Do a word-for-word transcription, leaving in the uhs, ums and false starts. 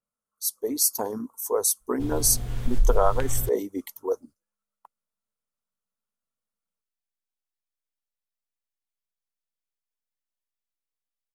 Space-Time for Springers literarisch verewigt worden.